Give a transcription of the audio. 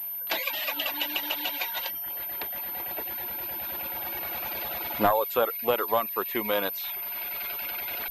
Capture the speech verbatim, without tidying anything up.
Now let's let it, let it run for two minutes.